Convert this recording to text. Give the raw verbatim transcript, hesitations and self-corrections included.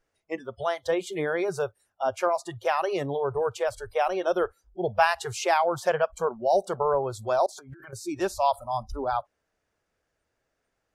into the plantation areas of uh, Charleston County and Lower Dorchester County. Another little batch of showers headed up toward Walterboro as well. So you're going to see this off and on throughout